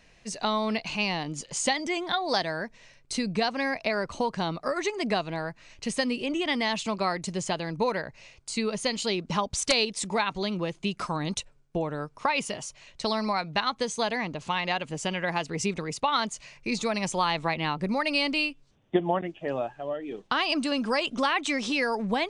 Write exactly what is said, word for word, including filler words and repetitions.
His own hands, sending a letter to Governor Eric Holcomb, urging the governor to send the Indiana National Guard to the southern border to essentially help states grappling with the current border crisis. To learn more about this letter and to find out if the senator has received a response, he's joining us live right now. Good morning, Andy. Good morning, Kayla. How are you? I am doing great. Glad you're here. When